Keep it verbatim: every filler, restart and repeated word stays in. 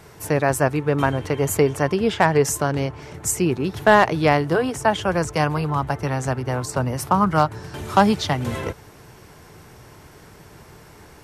رضوی به مناطق سیل زده شهرستان سیریک و یلدای سرشار از گرمای محبت رضوی در استان اصفهان را خواهید شنید.